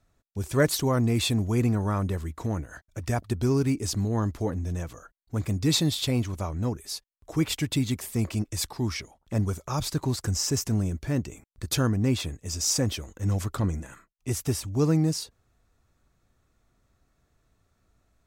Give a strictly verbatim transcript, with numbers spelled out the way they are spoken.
With threats to our nation waiting around every corner, adaptability is more important than ever. When conditions change without notice, quick strategic thinking is crucial. And with obstacles consistently impending, determination is essential in overcoming them. It's this willingness